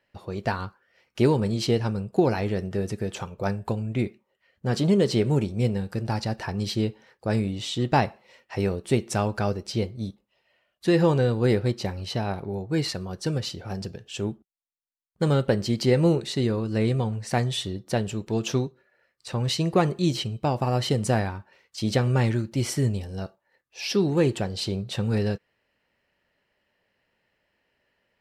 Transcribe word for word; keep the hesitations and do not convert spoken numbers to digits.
回答，给我们一些他们过来人的这个闯关攻略。那今天的节目里面呢，跟大家谈一些关于失败还有最糟糕的建议。最后呢，我也会讲一下我为什么这么喜欢这本书。那么本集节目是由雷蒙三十赞助播出。从新冠疫情爆发到现在啊，即将迈入第四年了，数位转型成为了